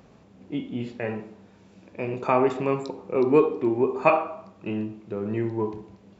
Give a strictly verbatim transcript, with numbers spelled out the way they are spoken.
it is an encouragement for a work to work hard in the new world